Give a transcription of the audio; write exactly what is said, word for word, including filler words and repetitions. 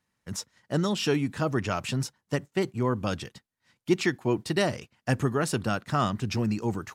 and they'll show you coverage options that fit your budget. Get your quote today at Progressive dot com to join the over